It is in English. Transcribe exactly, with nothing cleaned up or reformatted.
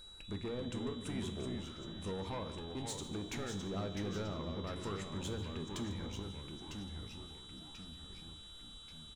began to look feasible, though Hart instantly turned the idea down when I first presented it to him.